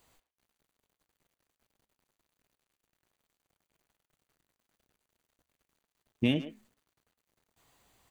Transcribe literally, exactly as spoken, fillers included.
هم؟